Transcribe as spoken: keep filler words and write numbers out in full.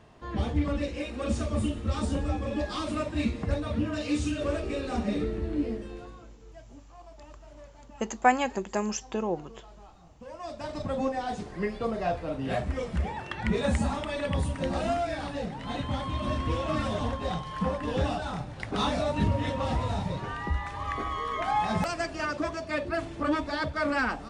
पाठीमध्ये एक वर्षापासून त्रास होता, परंतु आज रात्री त्यांना पूर्ण येशूने बरं केलेलं आहे. Это понятно, потому что ты робот. दोनों दर्द प्रभु ने आज मिनटों में गायब कर दिया. गेल्या सहा महिन्यापासून ते आणि पाठीमध्ये दोन वेदना होत्या, आज रात्री प्रभू बरं केलं आहे. ऐसा था कि आंखों के कैटरेक्ट प्रभु गायब कर रहा है.